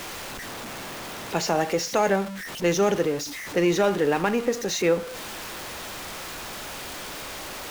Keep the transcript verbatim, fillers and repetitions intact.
Passada aquesta hora, les ordres de dissoldre la manifestació